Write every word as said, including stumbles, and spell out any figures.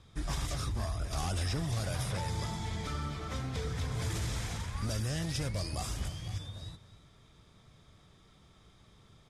أخبار على جوهر اف ام. منال جاب الله.